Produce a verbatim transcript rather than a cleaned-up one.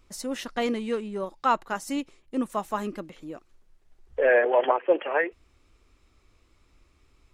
si u shaqeynayo iyo qaabkaasi inuu faahfaahin ka bixiyo. ee waa mahadsan tahay.